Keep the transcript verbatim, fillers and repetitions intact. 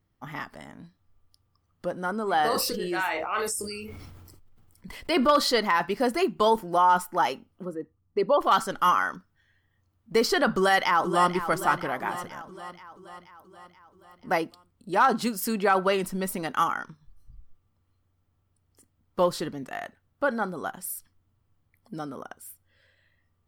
happen. But nonetheless, they both should have died, honestly. They both should have, because they both lost, like, was it? They both lost an arm. They should have bled out bled long out, before Sakura out, got to them. Like, y'all jutsu'd y'all way into missing an arm. Both should have been dead. But nonetheless, nonetheless.